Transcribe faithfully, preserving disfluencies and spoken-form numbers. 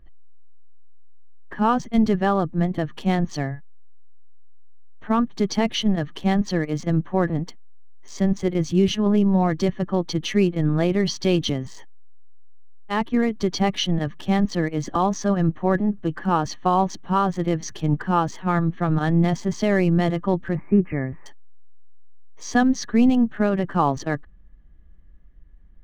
Cause and development of cancer. Prompt detection of cancer is important, since it is usually more difficult to treat in later stages. Accurate detection of cancer is also important because false positives can cause harm from unnecessary medical procedures. Some screening protocols are